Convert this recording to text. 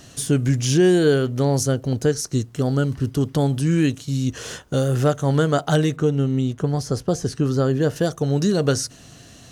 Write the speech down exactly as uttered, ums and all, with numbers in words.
Ce budget, dans un contexte qui est quand même plutôt tendu et qui euh, va quand même à, à l'économie, comment ça se passe? Est-ce que vous arrivez à faire, comme on dit, la bascule?